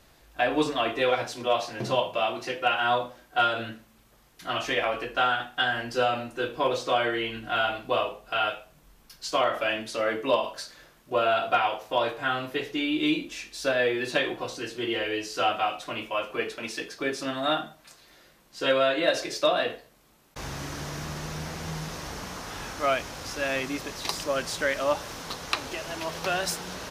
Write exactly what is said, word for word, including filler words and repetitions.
Uh, it wasn't ideal, I had some glass in the top, but we took that out, um, and I'll show you how I did that. And um, the polystyrene, um, well, uh, styrofoam, sorry, blocks were about five pounds fifty each, so the total cost of this video is uh, about twenty-five quid, twenty-six quid, something like that. So uh, yeah, let's get started. Right, so these bits just slide straight off. I'll get them off first.